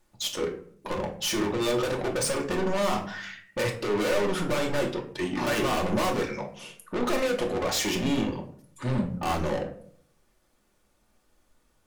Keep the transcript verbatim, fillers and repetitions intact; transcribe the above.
ちょっとこの収録の段階で公開されているのは、えっと、ウェアウルフ・バイ・ナイトっていう、はい、まあ、あのマーベルの狼男が主人公の、うん、あの